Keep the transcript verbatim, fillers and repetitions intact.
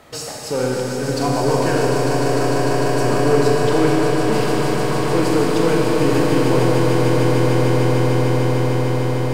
So every time I look at it, I always enjoy it. I always enjoy it.